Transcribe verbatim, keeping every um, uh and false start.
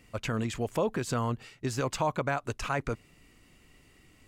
attorneys will focus on is they'll talk about the type of